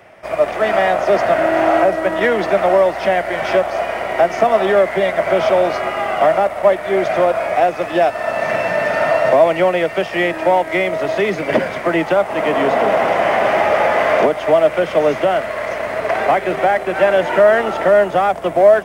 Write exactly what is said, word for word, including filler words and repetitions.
The three-man system has been used in the World Championships, and some of the European officials are not quite used to it as of yet. Well, when you only officiate twelve games a season, it's pretty tough to get used to it, which one official has done. Puck is back to Dennis Kearns. Kearns off the board.